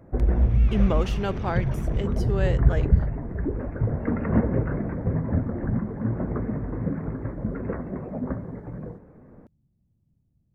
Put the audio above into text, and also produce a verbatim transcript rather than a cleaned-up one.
emotional parts into it, like